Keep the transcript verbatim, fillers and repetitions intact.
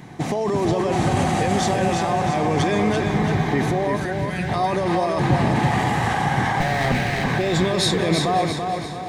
Photos of it inside and out. I was in it before, out of uh, uh, business in about